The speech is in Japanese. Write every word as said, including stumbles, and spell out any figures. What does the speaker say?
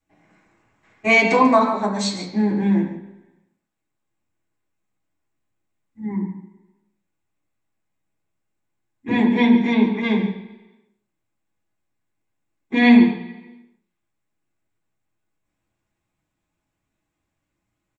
えー、どんなお話？うんうん。うん。うんうんうんうん。うん。